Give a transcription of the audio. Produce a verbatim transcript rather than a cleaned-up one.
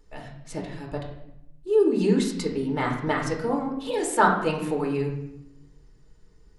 uh, said Herbert. You used to be mathematical. Here's something for you.